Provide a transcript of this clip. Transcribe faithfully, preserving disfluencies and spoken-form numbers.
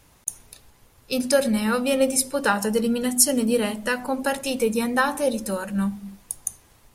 Il torneo viene disputato ad eliminazione diretta con partite di andata e ritorno.